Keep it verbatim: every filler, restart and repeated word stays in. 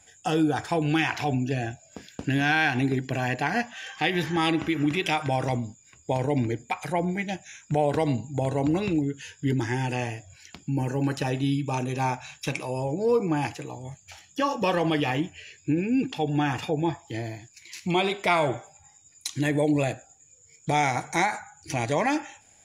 ừ à thông mẹ thông ra nè nên cái bài tá hãy biết mà bị mũi tiết hạ bò rồng bò rồng mấy bạ rồng ấy nè bò rồng bò rồng nó vì mà hà đây mà rồng mà chạy đi bà này ra chặt lò ôi mà chặt lò chó bò rồng mà dậy thông mà thông á yeah mà lấy cao này vòng lẹp bà á là chó đó